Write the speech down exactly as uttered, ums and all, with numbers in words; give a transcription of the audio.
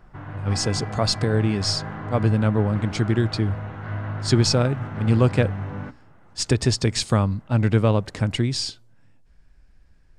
He says that prosperity is probably the number one contributor to suicide. When you look at statistics from underdeveloped countries,